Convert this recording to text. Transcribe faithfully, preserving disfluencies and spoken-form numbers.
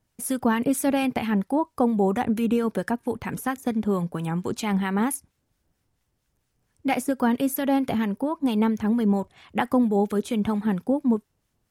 Sứ quán Israel tại Hàn Quốc công bố đoạn video về các vụ thảm sát dân thường của nhóm vũ trang Hamas. Đại sứ quán Israel tại Hàn Quốc ngày năm tháng mười một đã công bố với truyền thông Hàn Quốc một